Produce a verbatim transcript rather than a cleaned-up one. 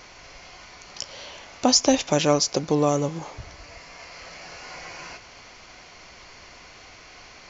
поставь пожалуйста буланову